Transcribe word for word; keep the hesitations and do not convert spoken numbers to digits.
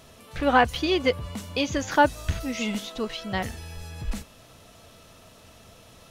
plus rapide et ce sera plus juste au final.